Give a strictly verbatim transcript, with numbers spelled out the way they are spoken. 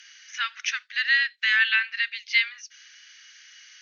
Mesela bu çöpleri değerlendirebileceğimiz